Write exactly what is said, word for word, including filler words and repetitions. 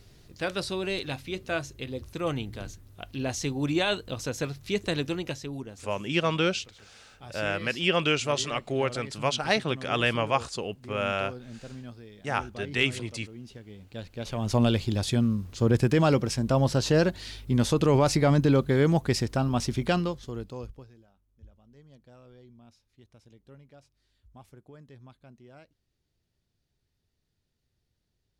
trata sobre las fiestas electrónicas, la seguridad, o sea, hacer fiestas electrónicas seguras. Van Iran dus. Uh, met Iran dus was een akkoord en het was eigenlijk alleen maar wachten op uh, ja, de definitief. Que haya avanzado en la legislación sobre este tema, lo presentamos ayer y nosotros básicamente lo que vemos que se están masificando, sobre todo después de la, de la pandemia, cada vez hay más fiestas electrónicas, más frecuentes, más cantidad.